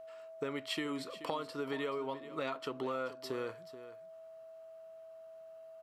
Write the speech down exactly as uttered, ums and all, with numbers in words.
Then we choose point of the video we want the actual blur to